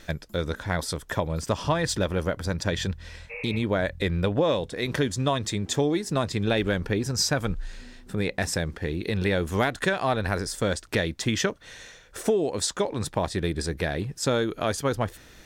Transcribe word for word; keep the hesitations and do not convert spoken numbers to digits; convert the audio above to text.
and of the House of Commons, the highest level of representation anywhere in the world. It includes nineteen Tories, nineteen Labour M Ps and seven from the S N P. In Leo Varadkar, Ireland has its first gay Taoiseach. Four of Scotland's party leaders are gay. So I suppose my